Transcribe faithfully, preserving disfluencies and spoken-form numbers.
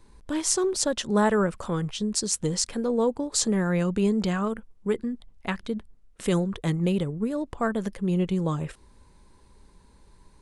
By some such ladder of conscience as this can the local scenario be endowed, written, acted, filmed, and made a real part of the community life.